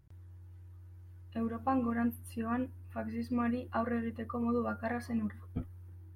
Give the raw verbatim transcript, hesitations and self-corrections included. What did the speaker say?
Europan gorantz zihoan faxismoari aurre egiteko modu bakarra zen hura.